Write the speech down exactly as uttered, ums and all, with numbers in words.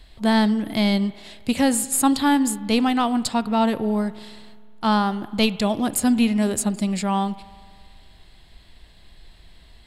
them, and because sometimes they might not want to talk about it, or um, they don't want somebody to know that something's wrong.